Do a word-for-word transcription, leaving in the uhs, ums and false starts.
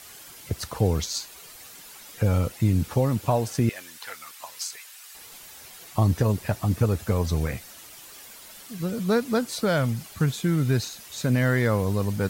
its course uh, in foreign policy and internal policy until until it goes away. Let, let's um, pursue this scenario a little bit.